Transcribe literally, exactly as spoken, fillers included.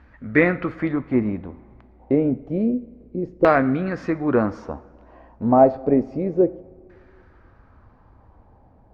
Bento, filho querido, em ti está a minha segurança, mas precisa